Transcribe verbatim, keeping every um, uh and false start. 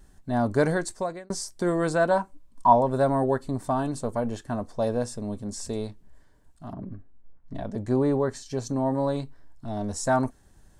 Now, Goodhertz plugins through Rosetta, all of them are working fine. So if I just kind of play this and we can see, um, yeah, the G U I works just normally. Uh, the sound